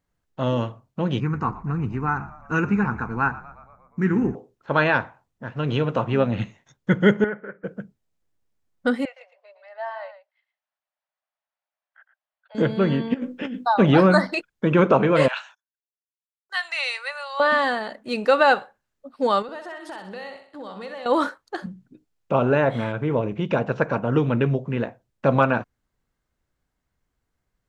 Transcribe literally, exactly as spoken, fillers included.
เออน้องหญิงให้มันตอบน้องหญิงคิดว่าเออแล้วพี่ก็ถามกลับไปว่าไม่รู้ทำไมอ่ะอ่ะน้องหญิงก็มาตอบพี่ว่าไง เฮ้ยเป็นไม่ได้อืน้องหญิงมตอบว่าอะไร น้องหญิงว่าน้องหญิงมาตอบพี่ว่าไงอ่ะนั่นดิไม่รู้ว่าหญิงก็แบบหัวไม่ค่อยสร้างสรรค์ด้วยหัวไม่เร็ว ตอนแรกนะพี่บอกเลยพี่กะจะสกัดดาวรุ่งมันด้วยมุกนี่แหละแต่มันอ่ะ